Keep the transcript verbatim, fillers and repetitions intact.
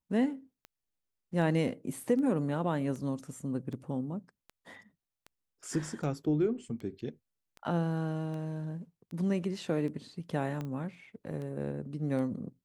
Ve yani istemiyorum ya ben yazın ortasında grip olmak. Sık sık hasta oluyor musun peki? Eee, Bununla ilgili şöyle bir hikayem var. Eee, bilmiyorum